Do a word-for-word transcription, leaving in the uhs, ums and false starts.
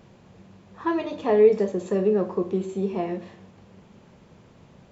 how many calories does a serving of Kopi C have